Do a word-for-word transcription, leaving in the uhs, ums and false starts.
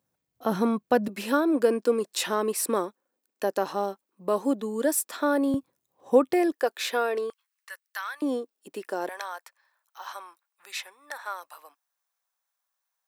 अहं पद्भ्यां गन्तुम् इच्छामि स्म, ततः बहुदूरस्थानि होटेल्कक्षाणि दत्तानि इति कारणात् अहं विषण्णः अभवम्।